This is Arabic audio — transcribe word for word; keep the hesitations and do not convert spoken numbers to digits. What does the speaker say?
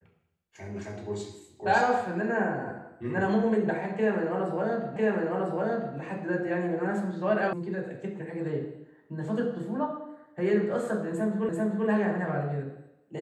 خدنا خدت كورس في كورس تعرف ان انا ان انا مؤمن بحاجه كده من وانا صغير كده من وانا صغير لحد دلوقتي، يعني من وانا مش صغير قوي كده اتاكدت من حاجه ديت، ان فتره الطفوله هي اللي بتاثر بالانسان في كل الانسان في كل حاجه يعملها بعد كده.